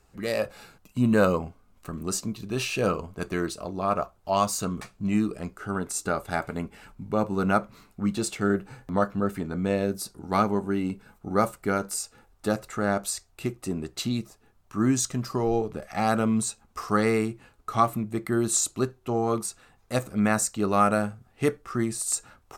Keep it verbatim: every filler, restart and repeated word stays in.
You know from listening to this show that there's a lot of awesome new and current stuff happening, bubbling up. We just heard Mark Murphy and the Meds, Rivalry, Rough Guts, Death Traps, Kicked in the Teeth, Bruise Control, The Atoms, Prey, Coffin Vickers, Split Dogs, F. Emasculata, Hip Priests,